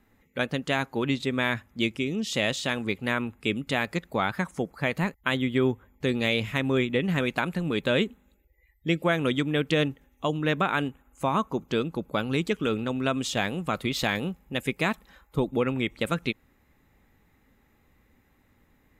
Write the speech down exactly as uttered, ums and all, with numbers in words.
Đoàn thanh tra của DigiMa dự kiến sẽ sang Việt Nam kiểm tra kết quả khắc phục khai thác i u u từ ngày hai mươi đến hai mươi tám tháng mười tới. Liên quan nội dung nêu trên, ông Lê Bá Anh, Phó Cục trưởng Cục Quản lý Chất lượng Nông lâm sản và Thủy sản, Naficat thuộc Bộ Nông nghiệp và Phát triển